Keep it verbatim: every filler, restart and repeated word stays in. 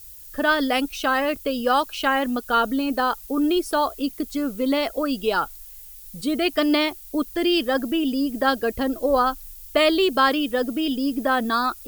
खरा लैंकशायर ते यार्कशायर मकाबलें दा उन्नी सौ इक च विलय होई गेआ, जिदे कन्नै उत्तरी रग्बी लीग दा गठन होआ, पैह्‌ली बारी रग्बी लीग दा नांऽ